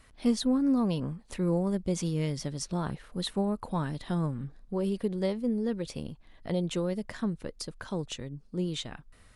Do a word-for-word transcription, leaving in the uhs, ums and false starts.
His one longing through all the busy years of his life was for a quiet home, where he could live in liberty and enjoy the comforts of cultured leisure.